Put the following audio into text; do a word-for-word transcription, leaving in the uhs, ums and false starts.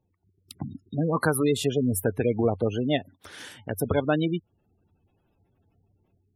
No i okazuje się, że niestety regulatorzy nie. Ja co prawda nie widzę